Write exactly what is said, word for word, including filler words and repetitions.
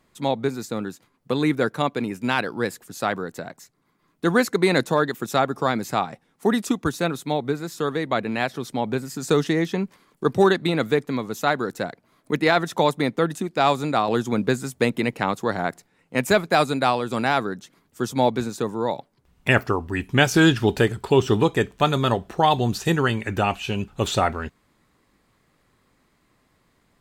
small business owners believe their company is not at risk for cyber attacks. The risk of being a target for cybercrime is high. forty-two percent of small business surveyed by the National Small Business Association reported being a victim of a cyber attack, with the average cost being thirty-two thousand dollars when business banking accounts were hacked and seven thousand dollars on average for small business overall. After a brief message, we'll take a closer look at fundamental problems hindering adoption of cyber.